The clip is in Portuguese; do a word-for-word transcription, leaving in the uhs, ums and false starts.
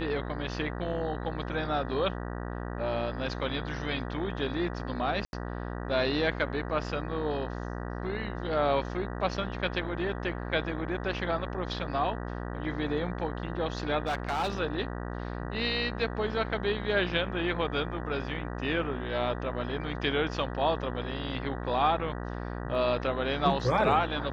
eu comecei com, como treinador uh, na escolinha do Juventude ali e tudo mais. Daí acabei passando, fui, uh, fui passando de categoria, de categoria até chegar no profissional, onde virei um pouquinho de auxiliar da casa ali. E depois eu acabei viajando aí, rodando o Brasil inteiro. Já trabalhei no interior de São Paulo, trabalhei em Rio Claro, uh, trabalhei na Rio Austrália, Claro?